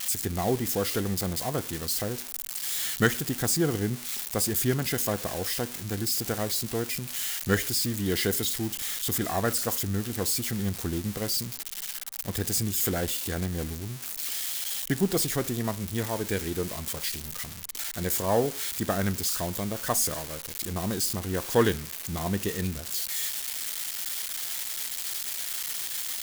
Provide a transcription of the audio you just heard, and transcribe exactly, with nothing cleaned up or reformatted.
also genau die Vorstellung seines Arbeitgebers teilt? Möchte die Kassiererin, dass ihr Firmenchef weiter aufsteigt in der Liste der reichsten Deutschen? Möchte sie, wie ihr Chef es tut, so viel Arbeitskraft wie möglich aus sich und ihren Kollegen pressen? Und hätte sie nicht vielleicht gerne mehr Lohn? Wie gut, dass ich heute jemanden hier habe, der Rede und Antwort stehen kann. Eine Frau, die bei einem Discounter an der Kasse arbeitet. Ihr Name ist Maria Collin, Name geändert.